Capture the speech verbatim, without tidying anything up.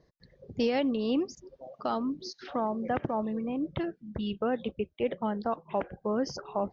Their name comes from the prominent beaver depicted on the obverse of